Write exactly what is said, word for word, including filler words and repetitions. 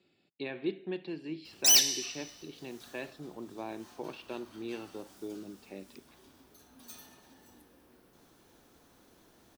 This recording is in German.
Er widmete sich seinen geschäftlichen Interessen und war im Vorstand mehrerer Firmen tätig.